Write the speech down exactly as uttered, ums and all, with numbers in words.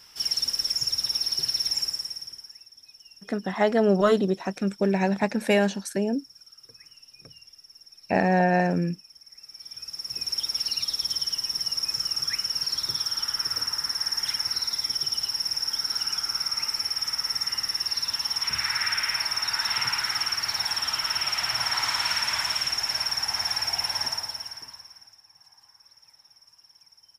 بتحكم في حاجة، موبايلي بيتحكم في كل حاجة، بيتحكم فيا أنا شخصيا. أم...